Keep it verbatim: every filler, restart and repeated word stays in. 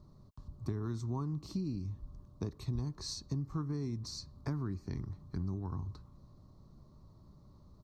There is one key that connects and pervades everything in the world.